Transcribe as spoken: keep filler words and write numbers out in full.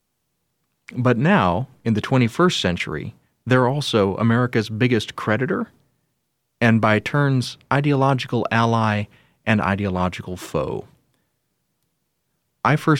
But now, in the twenty-first century, they're also America's biggest creditor, and by turns, ideological ally and ideological foe. I first